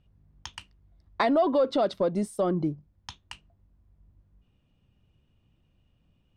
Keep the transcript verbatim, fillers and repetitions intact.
I no go church for dis Sunday.